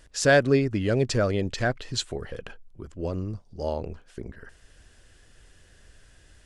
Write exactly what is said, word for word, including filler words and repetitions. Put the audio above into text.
Sadly, the young Italian tapped his forehead with one long finger.